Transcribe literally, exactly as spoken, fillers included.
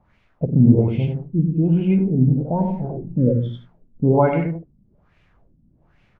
Accommodation is usually in the form of beds provided